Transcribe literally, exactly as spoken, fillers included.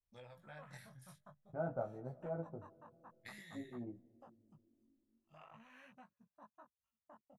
no la plata. No, también es cierto. Y,